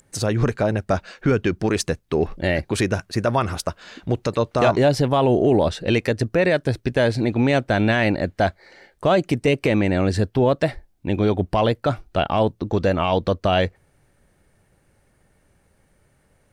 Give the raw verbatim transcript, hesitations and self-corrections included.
saa juurikaan enempää hyötyä puristettua Ei. kuin siitä, siitä vanhasta. Mutta tota... ja, ja se valuu ulos. Eli se periaatteessa pitäisi niin kuin mieltää näin, että kaikki tekeminen oli se tuote, niin kuin joku palikka, tai auto, kuten auto tai